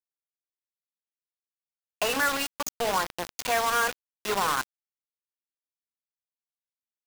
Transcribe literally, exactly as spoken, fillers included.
Amory was born in Tehran, Iran.